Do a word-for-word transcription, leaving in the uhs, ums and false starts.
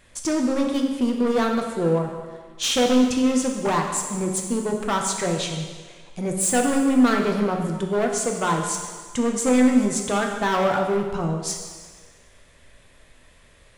still blinking feebly on the floor, shedding tears of wax in its feeble prostration, and it suddenly reminded him of the dwarf's advice to examine his dark bower of repose.